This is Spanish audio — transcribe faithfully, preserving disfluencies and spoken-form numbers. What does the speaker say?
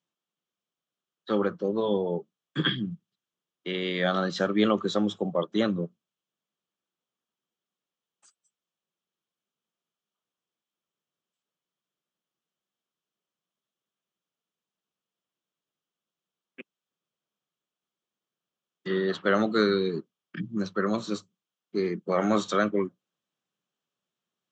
Sobre todo, eh, analizar bien lo que estamos compartiendo. Eh, esperamos que, esperemos es- que podamos estar en,